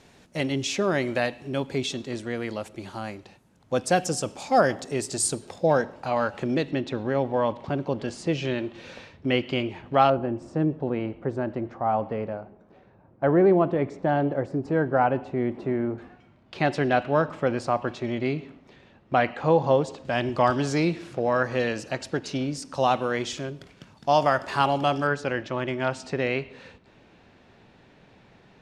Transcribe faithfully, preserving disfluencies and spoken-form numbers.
and ensuring that no patient is really left behind. What sets us apart is to support our commitment to real-world clinical decision-making rather than simply presenting trial data. I really want to extend our sincere gratitude to Cancer Network for this opportunity, my co-host Ben Garmezy for his expertise, collaboration, all of our panel members that are joining us today,